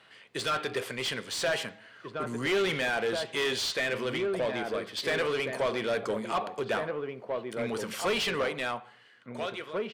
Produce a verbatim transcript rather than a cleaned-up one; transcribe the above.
is not the definition of recession. What really matters is standard of living, quality of life. Is standard of living, quality of life going up or down? And with inflation right now, quality of life